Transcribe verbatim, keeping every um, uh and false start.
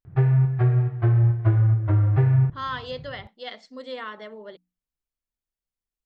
हाँ, ये तो है। यस, मुझे याद है वो वाली।